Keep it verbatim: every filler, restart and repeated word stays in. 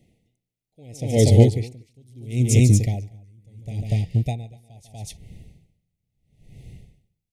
com essa voz rouca, estamos todos doentes aqui em casa. Tá, tá, não tá nada fácil, fácil.